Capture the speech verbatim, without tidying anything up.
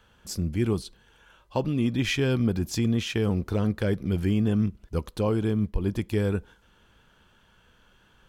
Diesen Virus haben jüdische medizinische und Krankheit Mevinim, Doktoren, Politiker